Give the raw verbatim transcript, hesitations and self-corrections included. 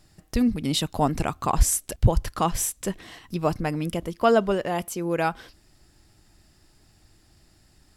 ugyanis a ContraCast podcast hívott meg minket egy kollaborációra.